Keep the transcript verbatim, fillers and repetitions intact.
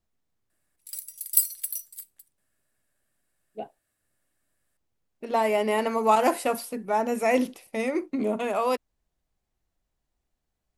لا لا، يعني انا ما بعرفش افصل بقى، انا زعلت فاهم هو